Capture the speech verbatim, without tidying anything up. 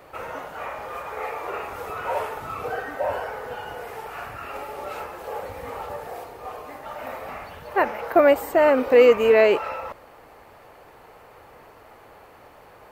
Vabbè, come sempre io direi